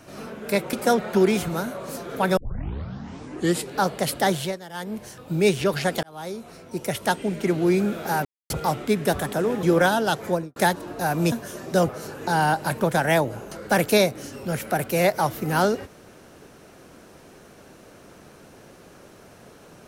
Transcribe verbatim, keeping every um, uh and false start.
Crec que el turisme quan és el que està generant més llocs de treball i que està contribuint al P I B de Catalunya, millorar la qualitat eh, del, eh, a tot arreu. Per què? Doncs perquè al final